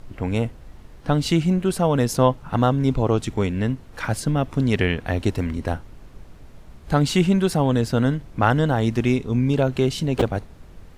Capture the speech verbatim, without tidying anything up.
통해 당시 힌두 사원에서 암암리 벌어지고 있는 가슴 아픈 일을 알게 됩니다. 당시 힌두 사원에서는 많은 아이들이 은밀하게 신에게 바쳐